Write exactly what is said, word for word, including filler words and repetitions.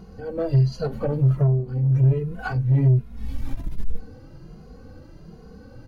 Nana is suffering from migraine again.